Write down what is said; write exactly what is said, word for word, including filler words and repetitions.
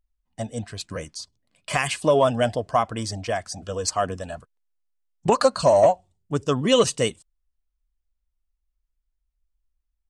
and interest rates. Cash flow on rental properties in Jacksonville is harder than ever. Book a call with the real estate